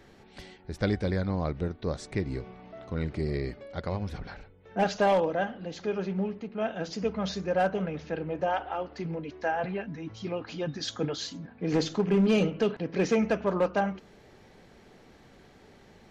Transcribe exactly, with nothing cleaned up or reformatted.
Está el italiano Alberto Ascherio, con el que acabamos de hablar. Hasta ahora, la esclerosis múltiple ha sido considerada una enfermedad autoinmunitaria de etiología desconocida. El descubrimiento representa, por lo tanto,